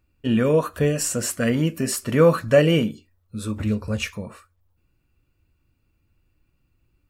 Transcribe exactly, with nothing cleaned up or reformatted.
«Легкое состоит из трех долей», — зубрил Клочков.